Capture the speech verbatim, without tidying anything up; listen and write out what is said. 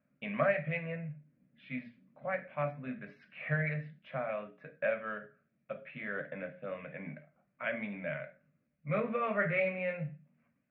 In my opinion, she's quite possibly the scariest child to ever appear in a film, and I mean that. Move over, Damien.